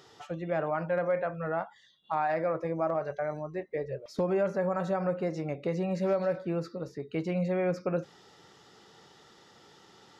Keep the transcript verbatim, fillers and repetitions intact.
পাঁচশো জিবি আর one terabyte আপনারা এগারো থেকে বারো হাজার টাকার মধ্যে পেয়ে যাবেন। সো ভিউয়ার্স এখন আসি আমরা কেচিংয়ে। কেচিং হিসেবে আমরা কি ইউজ করেছি, কেচিং হিসেবে ইউজ করেছি